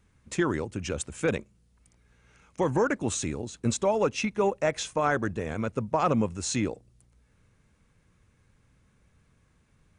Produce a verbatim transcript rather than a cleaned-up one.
material to just the fitting. For vertical seals, install a Chico X fiber dam at the bottom of the seal.